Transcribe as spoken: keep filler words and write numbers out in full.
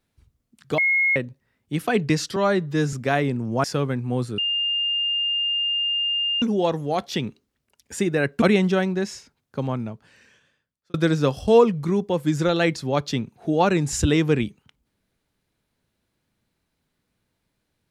God said, if I destroy this guy in one servant Moses, who are watching, see, there are two, are you enjoying this? Come on now. So there is a whole group of Israelites watching who are in slavery.